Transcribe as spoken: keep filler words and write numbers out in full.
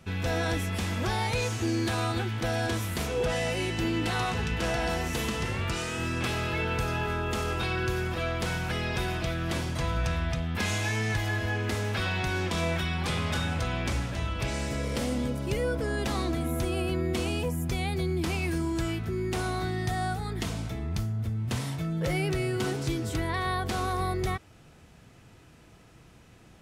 Bus, waiting on a bus, waiting on a bus. And if you could only see me standing here waiting all alone, baby, would you drive all night?